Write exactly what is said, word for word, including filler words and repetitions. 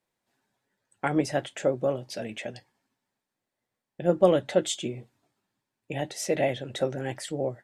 Armies had to throw bullets at each other. If a bullet touched you, you had to sit out until the next war.